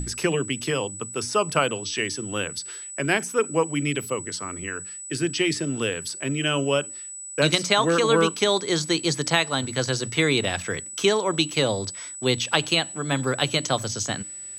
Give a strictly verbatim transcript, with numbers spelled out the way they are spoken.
Kill or Be Killed, but the subtitle is Jason Lives. And that's the, what we need to focus on here, is that Jason lives. And you know what? That's, you can tell we're, Kill or Be Killed is the is the tagline because there's a period after it. Kill or Be Killed, which I can't remember. I can't tell if it's a sentence.